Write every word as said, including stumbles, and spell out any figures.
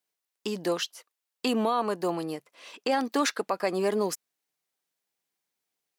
И дождь, и мамы дома нет, и Антошка пока не вернулся.